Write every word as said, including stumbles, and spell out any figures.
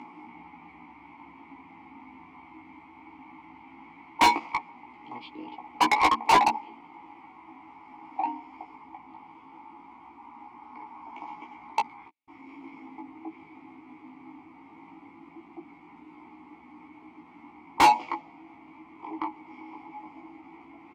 That's good.